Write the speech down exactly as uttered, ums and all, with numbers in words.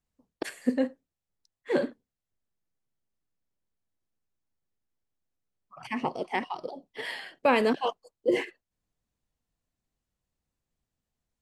太好了，太好了，不然的话。